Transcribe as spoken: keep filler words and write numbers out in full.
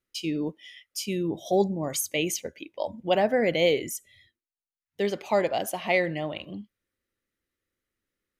to, to hold more space for people. Whatever it is, there's a part of us, a higher knowing,